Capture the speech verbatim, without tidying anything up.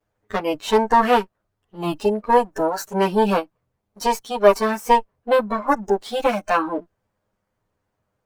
Connection तो है, लेकिन कोई दोस्त नहीं है, जिसकी वजह से मैं बहुत दुखी रहता हूँ।